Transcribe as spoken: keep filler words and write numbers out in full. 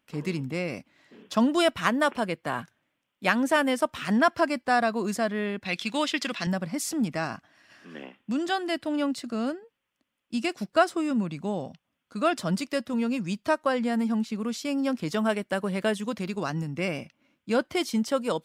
개들인데 정부에 반납하겠다. 양산에서 반납하겠다라고 의사를 밝히고 실제로 반납을 했습니다. 네. 문 전 대통령 측은 이게 국가 소유물이고 그걸 전직 대통령이 위탁 관리하는 형식으로 시행령 개정하겠다고 해가지고 데리고 왔는데 여태 진척이 없